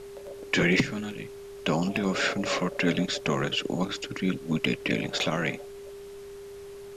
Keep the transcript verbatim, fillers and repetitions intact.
Traditionally, the only option for trailing storage was the real-widget trailing slurry.